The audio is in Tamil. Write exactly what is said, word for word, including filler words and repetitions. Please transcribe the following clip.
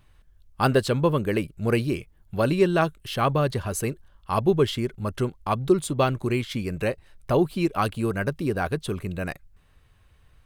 அந்தச் சம்பவங்களை முறையே வலியல்லாஹ் ஷாபாஜ் ஹசைன், அபு பஷீர் மற்றும் அப்துல் சுபான் குரேஷி என்ற தவ்கீர் ஆகியோர் நடத்தியதாகச் சொல்கின்றன.